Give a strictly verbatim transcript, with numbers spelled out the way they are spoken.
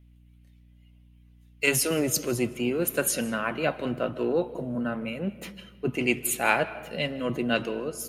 És un dispositiu estacionari apuntador comunament utilitzat en ordinadors.